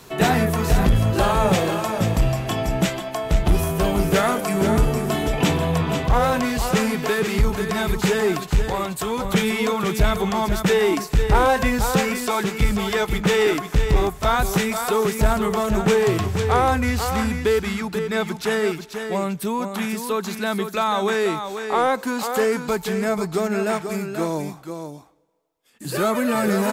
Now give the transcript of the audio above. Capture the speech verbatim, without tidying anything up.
Dying for some love, with or without you. Honestly, baby, you could never change. One, two, three, oh, no time for more mistakes. I did six, all you give me every day. Four, five, six, so it's time to run away. Honestly, baby, you could never change. One, two, three, so just let me fly away. I could stay, but you're never gonna let me go. Is every line